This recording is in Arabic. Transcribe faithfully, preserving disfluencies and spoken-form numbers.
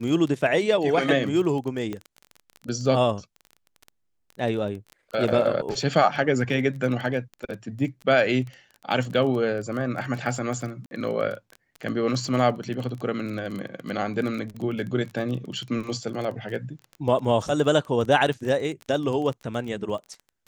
ميوله دفاعيه وواحد امام ميوله هجوميه. اه بالظبط. ايوه ايوه يبقى آه، شايفها حاجه ذكيه جدا، وحاجه ت- تديك بقى ايه، عارف جو زمان احمد حسن مثلا، انه هو كان بيبقى نص ملعب وتلاقيه بياخد الكرة من من عندنا من الجول للجول التاني ويشوط من نص الملعب والحاجات دي. ما ما هو خلي بالك، هو ده عارف ده ايه، ده اللي هو الثمانيه دلوقتي.